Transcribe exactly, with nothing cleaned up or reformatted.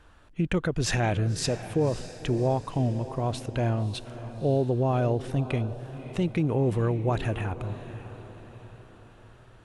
He took up his hat and set forth to walk home across the downs, all the while thinking, thinking over what had happened.